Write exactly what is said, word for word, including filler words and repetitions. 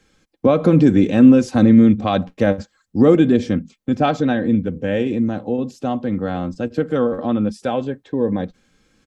Welcome to the Endless Honeymoon Podcast, Road Edition. Natasha and I are in the Bay in my old stomping grounds. I took her on a nostalgic tour of my